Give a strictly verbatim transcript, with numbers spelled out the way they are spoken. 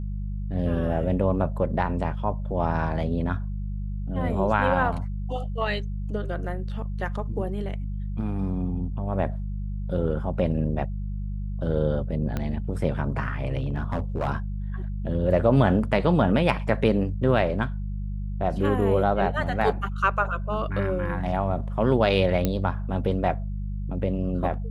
เออใช่แบบเป็นโดนแบบกดดันจากครอบครัวอะไรอย่างนี้เนาะเออใช่เพราะว่า นี่ว่าพ่อพลอยโดนกดดันชอบจากครอบครัวนี่แหละอืมเพราะว่าแบบเออเขาเป็นแบบเออเป็นอะไรนะผู้เสพความตายอะไรอย่างนี้เนาะครอบครัวเออแต่ก็เหมือนแต่ก็เหมือนไม่อยากจะเป็นด้วยเนาะแบบดูใช่ดูแล้วแบบเหแต่น่ามือนแบบจะถูกบังคับอะค่ะเพราะเอมาอมาแล้วแบบเขารวยอะไรอย่างนี้ป่ะมันเป็นแบบมันเป็นแบบ ครอบ